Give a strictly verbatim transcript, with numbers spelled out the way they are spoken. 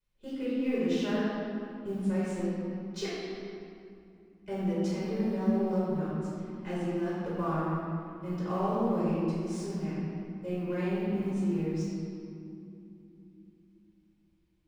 He could hear the sharp, incisive chip and the tender mellow love notes as he left the barn, and all the way to the sumac they rang in his ears.